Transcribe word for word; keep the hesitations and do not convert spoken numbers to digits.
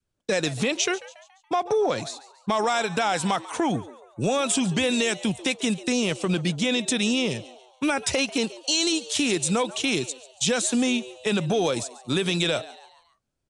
that adventure, my boys, my ride or dies, my crew, ones who've been there through thick and thin from the beginning to the end. I'm not taking any kids, no kids, just me and the boys living it up.